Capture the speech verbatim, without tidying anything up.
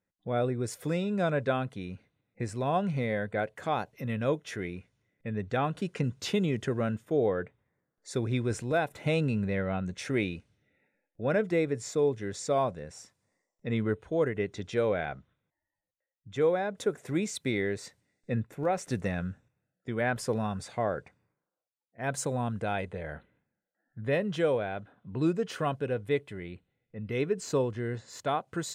While he was fleeing on a donkey, his long hair got caught in an oak tree, and the donkey continued to run forward, so he was left hanging there on the tree. One of David's soldiers saw this, and he reported it to Joab. Joab took three spears and thrusted them through Absalom's heart. Absalom died there. Then Joab blew the trumpet of victory, and David's soldiers stopped pursuing